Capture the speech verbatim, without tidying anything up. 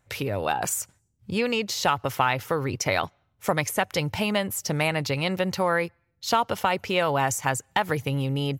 P O S. You need Shopify for retail. From accepting payments to managing inventory, Shopify P O S has everything you need